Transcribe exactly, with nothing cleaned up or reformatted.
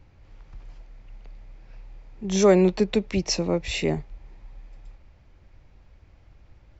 джой ну ты тупица вообще